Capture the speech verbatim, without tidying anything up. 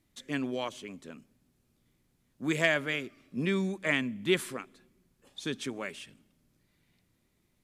in Washington. We have a new and different situation.